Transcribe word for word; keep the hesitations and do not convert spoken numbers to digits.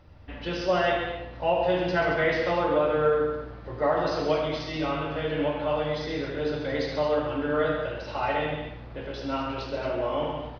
Just like all pigeons have a base color, whether regardless of what you see on the pigeon, what color you see, there is a base color under it that's hiding if it's not just that alone.